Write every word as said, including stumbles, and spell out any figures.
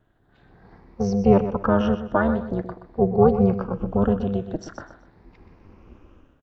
сбер покажи памятник угодник в городе липецк